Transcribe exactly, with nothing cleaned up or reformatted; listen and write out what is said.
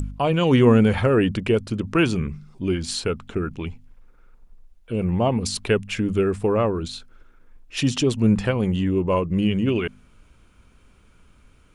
"I know you're in a hurry to get to the prison," Liz said curtly. "And Mama's kept you there for hours. She's just been telling you about me and Yulia."